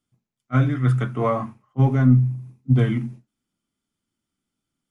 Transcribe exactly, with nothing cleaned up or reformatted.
Ali rescató a Hogan del